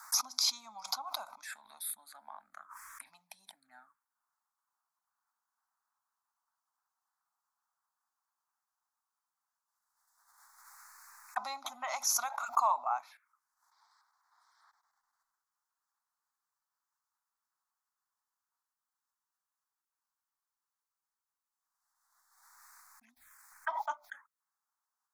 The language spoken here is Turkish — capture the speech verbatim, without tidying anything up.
Aslında çiğ yumurta mı dökmüş oluyorsun o zaman da? Emin değilim ya. Benimkinde ekstra kakao var.